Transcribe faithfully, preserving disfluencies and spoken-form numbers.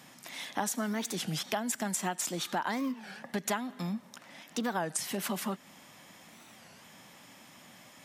Erstmal möchte ich mich ganz, ganz herzlich bei allen bedanken, die bereits für Verfolgung